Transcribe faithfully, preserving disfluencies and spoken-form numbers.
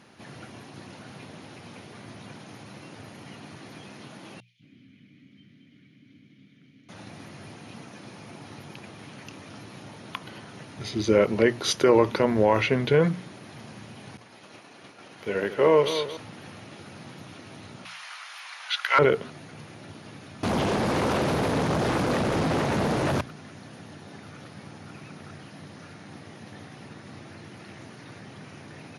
This is at Lake Steilacoom, Washington. There he goes. He's got it.